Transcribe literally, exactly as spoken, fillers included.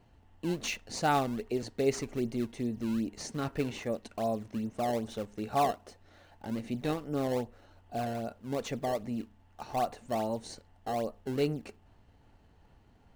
Each sound is basically due to the snapping shut of the valves of the heart. And if you don't know uh, much about the heart valves, I'll link